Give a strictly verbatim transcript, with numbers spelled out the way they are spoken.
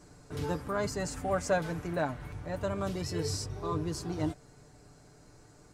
The price is four seventy lang. Ito naman, this is obviously an